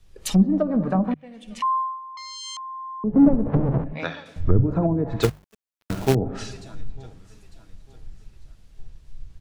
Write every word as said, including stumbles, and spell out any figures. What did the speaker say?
정신적인 무장 상태는 좀 생각이 듭니다. 네. 외부 상황에 진짜 않고